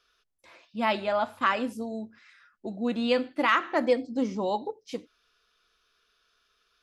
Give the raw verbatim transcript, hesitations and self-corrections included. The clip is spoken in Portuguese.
E aí ela faz o, o guri entrar pra dentro do jogo, tipo,